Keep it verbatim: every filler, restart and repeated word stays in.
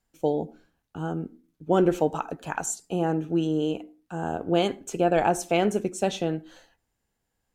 full, um, wonderful podcast. And we uh, went together as fans of Accession